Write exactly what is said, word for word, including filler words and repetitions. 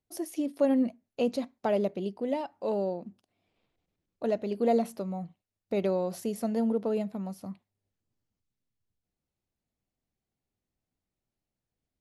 sé si fueron hechas para la película o, o la película las tomó, pero sí, son de un grupo bien famoso.